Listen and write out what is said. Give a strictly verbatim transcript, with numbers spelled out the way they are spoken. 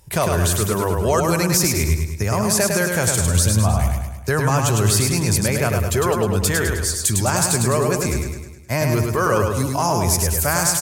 Colors for their award-winning seating. They always have their customers in mind. Their modular seating is made out of durable materials to last and grow with you. And with Burrow, you always get fast,